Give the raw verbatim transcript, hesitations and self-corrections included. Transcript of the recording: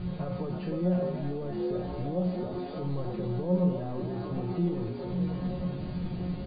Apačioje juosia juosta su makedonų liaudies motyvais.